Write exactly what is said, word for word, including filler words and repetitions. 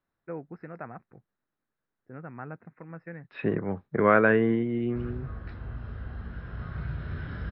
Lo Goku se nota más, po. Se notan más las transformaciones. Sí, po. Igual ahí.